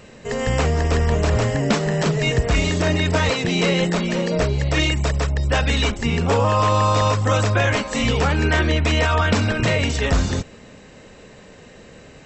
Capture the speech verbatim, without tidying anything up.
Peace, stability, oh, prosperity. One Namibia, one nation.